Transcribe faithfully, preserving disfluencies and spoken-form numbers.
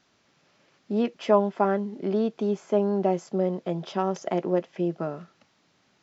Yip Cheong Fun Lee Ti Seng Desmond and Charles Edward Faber